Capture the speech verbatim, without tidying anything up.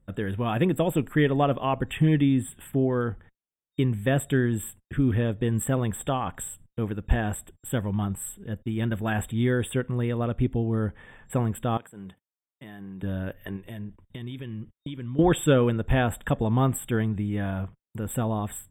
out there as well. I think it's also created a lot of opportunities for investors who have been selling stocks over the past several months. At the end of last year, certainly a lot of people were selling stocks, and and uh, and and and even even more so in the past couple of months during the uh, the sell-offs